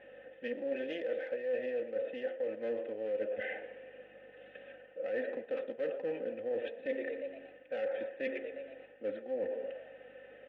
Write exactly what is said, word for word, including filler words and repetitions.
بيقول لي الحياة هي المسيح والموت هو ربح. عايزكم تاخدوا بالكم ان هو في السجن، قاعد في السجن مسجون،